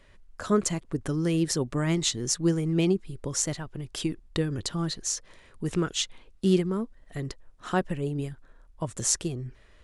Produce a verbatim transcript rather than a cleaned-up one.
Contact with the leaves or branches will in many people set up an acute dermatitis with much edema and hyperemia of the skin.